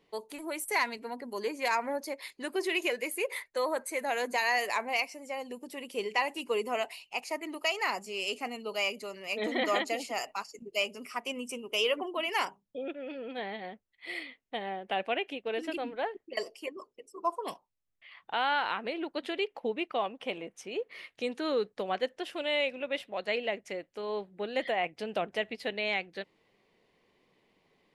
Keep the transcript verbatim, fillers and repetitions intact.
তো কি হয়েছে আমি তোমাকে বলি যে আমরা হচ্ছে লুকোচুরি খেলতেছি। তো হচ্ছে ধরো যারা আমরা একসাথে যারা লুকোচুরি খেলি তারা কি করি, ধরো একসাথে লুকাই না, যে এখানে লুকাই একজন, একজন দরজার সা- পাশে লুকাই, একজন খাটের নিচে লুকাই, এরকম করি না? হ্যাঁ হ্যাঁ হ্যাঁ, তারপরে কি তুমি করেছো কি তোমরা? খেল খেলো খেলছো কখনো? আহ আমি লুকোচুরি খুবই কম খেলেছি, কিন্তু তোমাদের তো শুনে এগুলো বেশ মজাই লাগছে। তো বললে তো একজন দরজার পিছনে, একজন